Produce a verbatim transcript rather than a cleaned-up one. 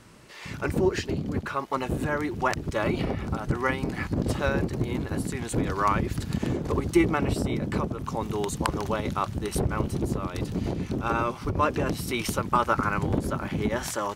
Unfortunately, we've come on a very wet day. Uh, the rain turned in as soon as we arrived, but we did manage to see a couple of condors on the way up this mountainside. Uh, we might be able to see some other animals that are here, so I'll